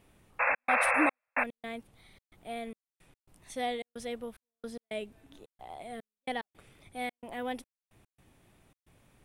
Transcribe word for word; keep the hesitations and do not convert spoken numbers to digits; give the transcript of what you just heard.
watched March twenty-ninth and said it was April Fool's Day, uh, get up. And I went to